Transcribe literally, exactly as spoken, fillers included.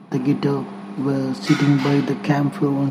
The guitar were sitting by the campfire.